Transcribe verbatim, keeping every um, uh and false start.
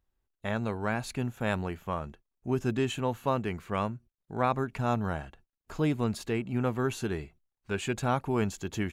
and the Raskin Family Fund, with additional funding from Robert Conrad, Cleveland State University, the Chautauqua Institution,